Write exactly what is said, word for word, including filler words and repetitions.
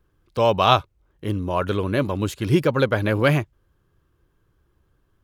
توبہ! ان ماڈلوں نے بمشکل ہی کپڑے پہنے ہوئے ہیں۔